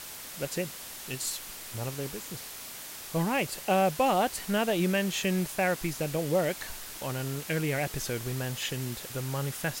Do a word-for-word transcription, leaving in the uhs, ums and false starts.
that's it. It's none of their business. Alright, uh, but now that you mentioned therapies that don't work, on an earlier episode we mentioned the manifest